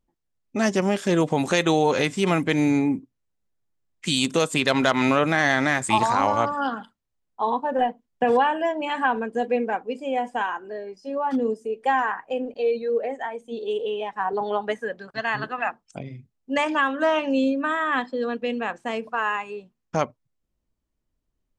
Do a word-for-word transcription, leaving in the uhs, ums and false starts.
น่าจะไม่เคยดูผมเคยดูไอ้ที่มันเป็นผีตัวสีดำๆแล้วหน้าหน้าอ๋สีขาวครับออ๋อเข้าใจแต่ว่าเรื่องเนี้ยค่ะมันจะเป็นแบบวิทยาศาสตร์เลยชื่อว่านูซิก้า เอ็น เอ ยู เอส ไอ ซี เอ เอ อเอสไอซีเอเออะค่ะลองลองไปเสิร์ชดูก็ได้แล้วก็แบบไอ้แนะนำเรื่องนี้มากคือมันเป็นแบบไซไฟครับ